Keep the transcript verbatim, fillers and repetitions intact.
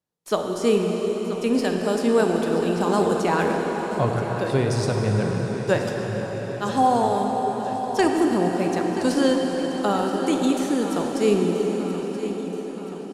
走进精神科，是因为我觉得我影响到我家人。OK， 所以也是身边的人。对，然后这个部分我可以讲，就是呃第一次走进